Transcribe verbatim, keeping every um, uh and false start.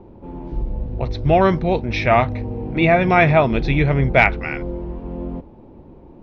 What's more important, Shark? Me having my helmet or you having Batman?